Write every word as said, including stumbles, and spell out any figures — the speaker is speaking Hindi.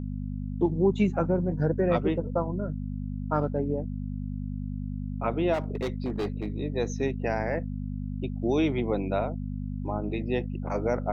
तो वो चीज अगर मैं घर पे रह के अभी करता हूँ ना। हाँ बताइए। अभी आप एक चीज देख लीजिए, जैसे क्या है कि कोई भी बंदा, मान लीजिए कि अगर